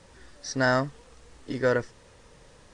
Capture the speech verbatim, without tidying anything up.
So now you gotta